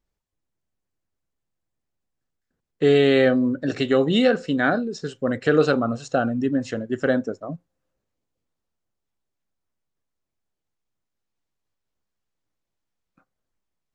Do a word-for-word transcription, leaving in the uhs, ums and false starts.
Eh, el que yo vi al final, se supone que los hermanos estaban en dimensiones diferentes, ¿no?